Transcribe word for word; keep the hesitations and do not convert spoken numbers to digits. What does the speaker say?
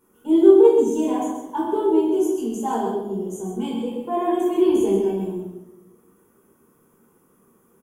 El nombre tijeras actualmente es utilizado universalmente para referirse al cañón.